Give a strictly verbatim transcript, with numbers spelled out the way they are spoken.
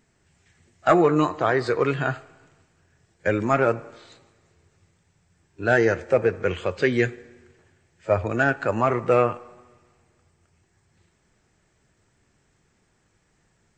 أول نقطة عايز أقولها: المرض لا يرتبط بالخطية، فهناك مرضى